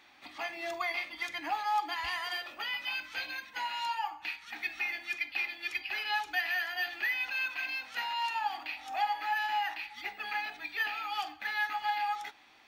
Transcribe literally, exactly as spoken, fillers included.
Plenty of ways that you can hurt a man and bring him to the ground. You can beat him, you can cheat him, you can treat him bad and leave him in his down. Well, brother, it's the way for you. I'm standing on my own.